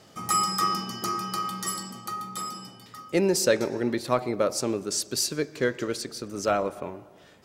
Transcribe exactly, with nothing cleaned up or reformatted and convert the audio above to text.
In this segment, we're going to be talking about some of the specific characteristics of the xylophone